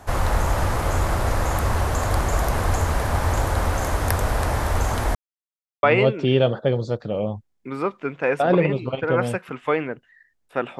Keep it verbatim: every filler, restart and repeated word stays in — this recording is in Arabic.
مواد اسبوعين. تقيلة محتاجة مذاكرة اه. بالظبط، انت أقل من اسبوعين أسبوعين تلاقي كمان. نفسك في الفاينل.